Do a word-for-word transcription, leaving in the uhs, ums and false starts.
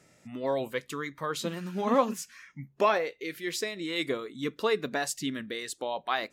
moral victory person in the world. But if you're San Diego, you played the best team in baseball by a